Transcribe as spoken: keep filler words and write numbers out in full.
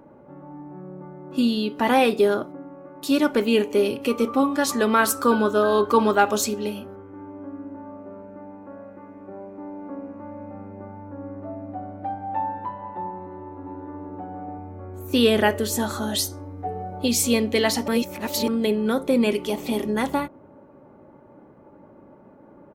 Y para ello, quiero pedirte que te pongas lo más cómodo o cómoda posible. Cierra tus ojos y siente la satisfacción de no tener que hacer nada